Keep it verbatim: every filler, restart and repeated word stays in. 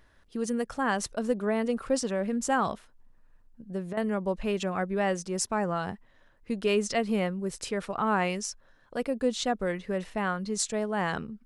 He was in the clasp of the Grand Inquisitor himself, the venerable Pedro Arbuez de Espila, who gazed at him with tearful eyes, like a good shepherd who had found his stray lamb.